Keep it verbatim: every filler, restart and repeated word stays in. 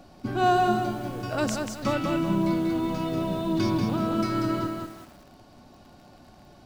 Las palomas